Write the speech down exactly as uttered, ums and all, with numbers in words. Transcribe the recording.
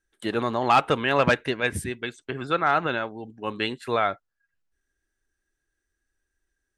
Querendo ou não, lá também ela vai ter, vai ser bem supervisionada, né? O, o ambiente lá.